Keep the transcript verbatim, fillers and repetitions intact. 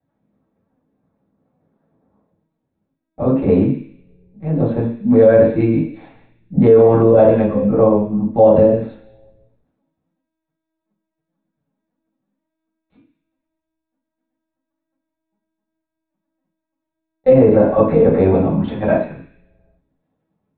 Ok, entonces voy a ver si llego a un lugar y me compro un potes. Esa, ok, ok, bueno, muchas gracias.